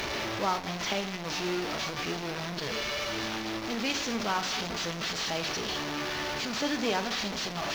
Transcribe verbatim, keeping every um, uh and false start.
while maintaining a view of the view around it. Invest in glass fencing for safety. Consider the other fencing options